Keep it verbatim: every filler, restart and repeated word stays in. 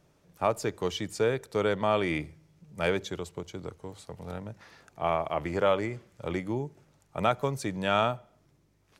há cé Košice, ktoré mali najväčší rozpočet, ako samozrejme, a, a vyhrali ligu. A na konci dňa